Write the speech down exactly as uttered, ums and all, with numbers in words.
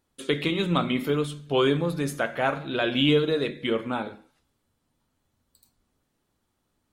Los pequeños mamíferos podemos destacar la liebre de piornal.